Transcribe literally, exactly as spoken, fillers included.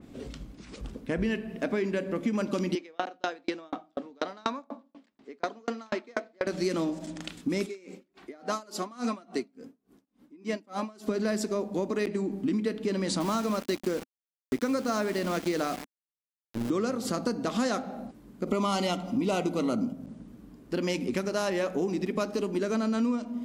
Cabinet අපොයින්ටඩ් ප්‍රොකියුමන්ට් කමිටි එකේ වාර්තාවේ තියෙනවා කරුණු ගණනාවක්. ඒ කරුණු ගණනාව එකක් යට තියෙනවා මේකේ අදාළ සමාගමත් එක්ක Indian Farmers Fertilizer Cooperative Limited කියන මේ සමාගමත් එක්ක එකඟතාවයට එනවා කියලා ඩොලර් සත දහයක් ප්‍රමාණයක් මිල අඩු කරලා. ඒතර මේ එකඟතාවය ඔවුන් ඉදිරිපත් කරපු මිල ගණන් අනුව